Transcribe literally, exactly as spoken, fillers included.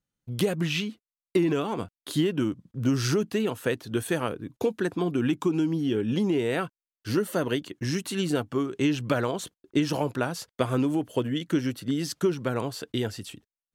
gabegie énorme qui est de, de jeter, en fait, de faire complètement de l'économie linéaire. Je fabrique, j'utilise un peu et je balance et je remplace par un nouveau produit que j'utilise, que je balance et ainsi de suite.